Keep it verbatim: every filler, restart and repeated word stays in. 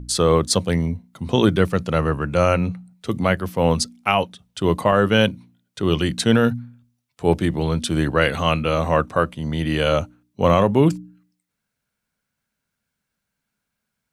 So it's something completely different than I've ever done. Took microphones out to a car event, to Elite Tuner, pull people into the Right Honda Hard Parking Media One Auto booth.